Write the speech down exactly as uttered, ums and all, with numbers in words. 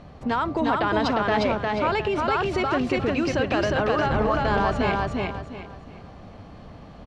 नाम को हटाना चाहता है। हालांकि इस बात से फिल्म के प्रोड्यूसर करण अरोड़ा बहुत नाराज हैं।